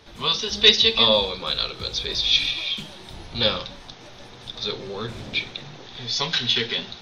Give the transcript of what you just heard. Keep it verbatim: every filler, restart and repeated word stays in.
Was it Space Chicken? Oh, it might not have been Space Chicken. No. Was it Ward Chicken? It was something chicken.